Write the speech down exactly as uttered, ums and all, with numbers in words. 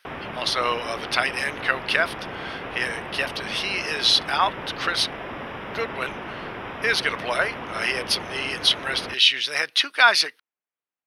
Also, uh, the tight end, Co Keft, he, Keft, he is out. Chris Goodwin is going to play. Uh, he had some knee and some wrist issues. They had two guys that